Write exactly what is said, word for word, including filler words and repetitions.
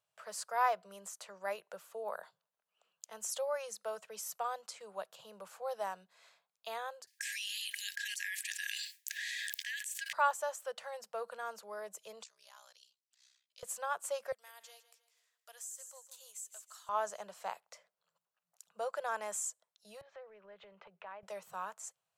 Prescribe means to write before, and stories both respond to what came before them and create what comes after them. That's the process that turns Bokonon's words into reality. It's not sacred magic, but a simple case of cause and effect. Bokononists use their religion to guide their thoughts